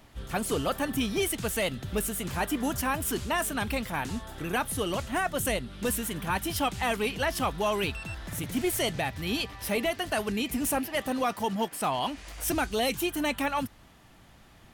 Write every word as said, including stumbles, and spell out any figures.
ทั้งส่วนลดทันที ยี่สิบเปอร์เซ็นต์ เมื่อซื้อสินค้าที่บูธช้างศึกหน้าสนามแข่งขันหรือรับส่วนลด ห้าเปอร์เซ็นต์ เมื่อซื้อสินค้าที่ช็อปแอริและช็อปวอริกสิทธิพิเศษแบบนี้ใช้ได้ตั้งแต่วันนี้ถึงสามสิบเอ็ดธันวาคมหกสิบสองสมัครเลยที่ธนาคารออม